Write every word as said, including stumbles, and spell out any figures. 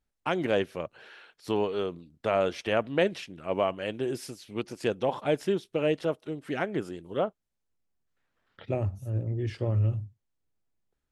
Angreifer. So, ähm, da sterben Menschen, aber am Ende ist es, wird es ja doch als Hilfsbereitschaft irgendwie angesehen, oder? Klar, äh, irgendwie schon, ne?